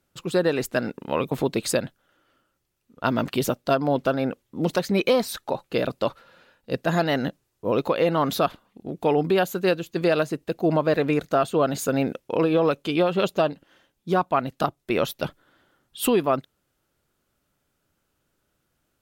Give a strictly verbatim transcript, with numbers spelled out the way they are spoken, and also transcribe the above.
joskus edellisten, oliko futiksen M M-kisat tai muuta, niin muistaakseni Esko kertoi, että hänen, oliko enonsa Kolumbiassa tietysti vielä sitten kuuma veri virtaa suonissa, niin oli jollekin jostain Japani-tappiosta suivan